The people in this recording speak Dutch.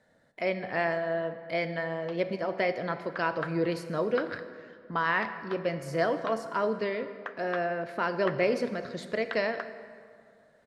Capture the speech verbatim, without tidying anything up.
En, uh, en uh, je hebt niet altijd een advocaat of jurist nodig, maar je bent zelf als ouder uh, vaak wel bezig met gesprekken